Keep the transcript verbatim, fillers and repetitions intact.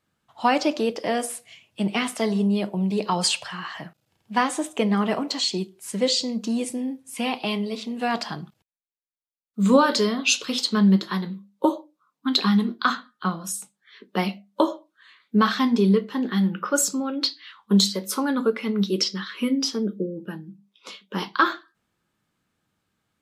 Heute geht es in erster Linie um die Aussprache. Was ist genau der Unterschied zwischen diesen sehr ähnlichen Wörtern? Wurde spricht man mit einem O und einem A aus. Bei O machen die Lippen einen Kussmund und der Zungenrücken geht nach hinten oben. Bei A